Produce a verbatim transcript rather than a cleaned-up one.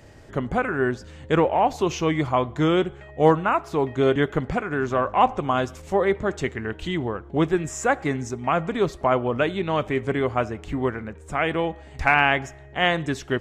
competitors, it'll also show you how good or not so good your competitors are optimized for a particular keyword. Within seconds, My Video Spy will let you know if a video has a keyword in its title, tags, and description.